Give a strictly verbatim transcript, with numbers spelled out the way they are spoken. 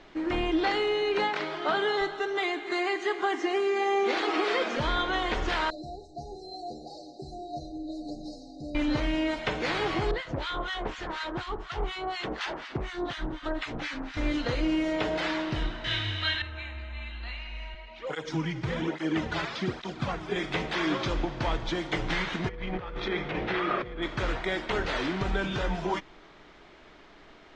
और इतने तेज बजे जावे छोरी खेल मेरे काछे तू काटेगी के जब बाजेगी बीट मेरी नाचेगी के तेरे करके कढ़ाई मैंने लैम्बो